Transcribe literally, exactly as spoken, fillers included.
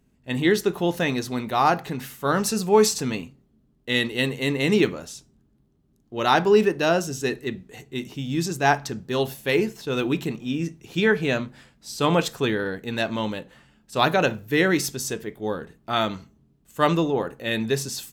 And here's the cool thing is when God confirms his voice to me in, in, in any of us, what I believe it does is that it, it, he uses that to build faith so that we can e- hear him so much clearer in that moment. So I got a very specific word um, from the Lord, and this is